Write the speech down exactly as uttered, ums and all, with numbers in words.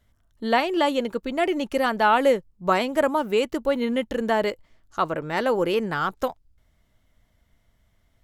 லைன்ல எனக்கு பின்னாடி நிக்கிற அந்த ஆளு பயங்கரமா வேர்த்து போய் நின்னுட்டு இருந்தாரு, அவர் மேல ஒரே நாத்தம்.